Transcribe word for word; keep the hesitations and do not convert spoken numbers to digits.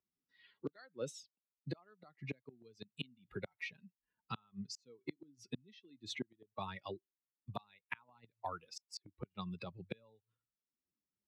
Regardless, Daughter of Doctor Jekyll was an indie production. Um, so it was initially distributed by a, by Allied Artists, who put it on the double bill.